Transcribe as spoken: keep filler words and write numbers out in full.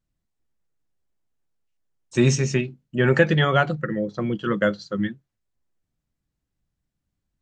Sí, sí, sí. Yo nunca he tenido gatos, pero me gustan mucho los gatos también.